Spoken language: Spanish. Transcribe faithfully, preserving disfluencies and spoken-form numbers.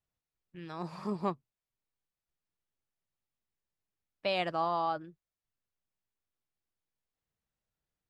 No, perdón.